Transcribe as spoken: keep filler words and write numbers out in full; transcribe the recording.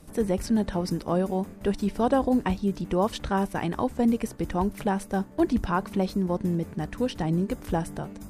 sechshunderttausend Euro. Durch die Förderung erhielt die Dorfstraße ein aufwendiges Betonpflaster und die Parkflächen wurden mit Natursteinen gepflastert.